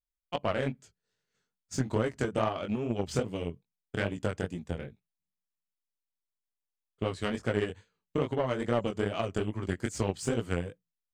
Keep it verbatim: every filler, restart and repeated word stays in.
aparent sunt corecte, dar nu observă realitatea din teren. Claus Iohannis, care e preocupat mai degrabă de alte lucruri decât să observe